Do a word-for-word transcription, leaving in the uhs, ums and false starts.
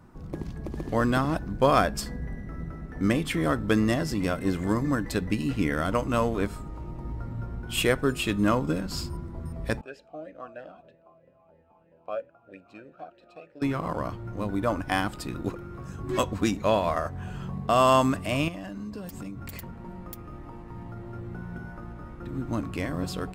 or not, but Matriarch Benezia is rumored to be here. I don't know if Shepard should know this at this point or not, but we do have to take Liara. Well, we don't have to, but we are. Um, and I think... Do we want Garrus or